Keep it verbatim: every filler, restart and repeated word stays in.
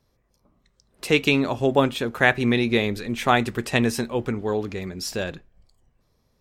taking a whole bunch of crappy minigames and trying to pretend it's an open world game instead.